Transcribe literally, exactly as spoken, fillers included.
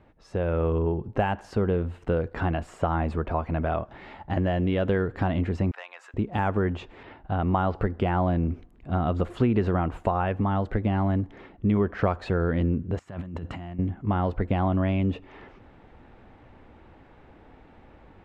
So that's sort of the kind of size we're talking about. And then the other kind of interesting thing is that the average uh, miles per gallon uh, of the fleet is around five miles per gallon. Newer trucks are in the seven to ten miles per gallon range.